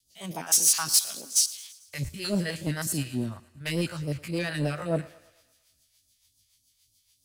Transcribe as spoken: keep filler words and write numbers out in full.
en varios households. Testigos del genocidio. Médicos describen el horror